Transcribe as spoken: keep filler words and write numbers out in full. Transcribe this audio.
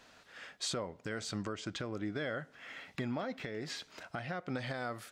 So there's some versatility there. In my case, I happen to have